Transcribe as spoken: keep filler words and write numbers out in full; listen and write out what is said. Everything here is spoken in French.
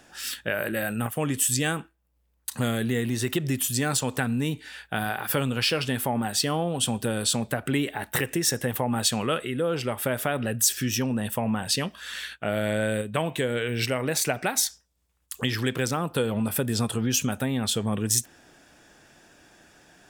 Euh, dans le fond, l'étudiant... Euh, les, les équipes d'étudiants sont amenées euh, à faire une recherche d'informations, sont, euh, sont appelées à traiter cette information-là, et là, je leur fais faire de la diffusion d'informations. Euh, donc, euh, je leur laisse la place, et je vous les présente. On a fait des entrevues ce matin, en ce vendredi